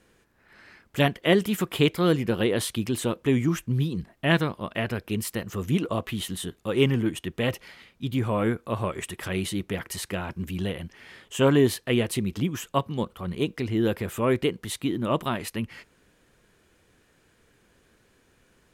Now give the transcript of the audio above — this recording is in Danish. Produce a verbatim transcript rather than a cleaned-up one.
Blandt alle de forkætrede litterære skikkelser blev just min atter og atter genstand for vild ophidselse og endeløs debat i de høje og højeste kredse i Berchtesgaden villaen, således at jeg til mit livs opmuntrende enkelheder kan føje den beskedne oprejsning,